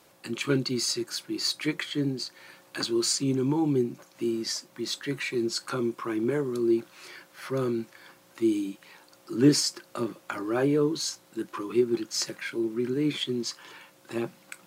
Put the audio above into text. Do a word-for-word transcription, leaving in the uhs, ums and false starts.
and twenty-six restrictions. As we'll see in a moment, these restrictions come primarily from the list of arayos, the prohibited sexual relations, that